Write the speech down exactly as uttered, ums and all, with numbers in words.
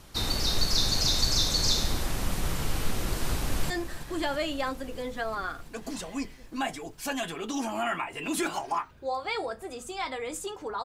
跟顾小薇一样自力更生啊！那顾小薇卖酒，三教九流都上那儿买去，能学好吗？我为我自己心爱的人辛苦劳。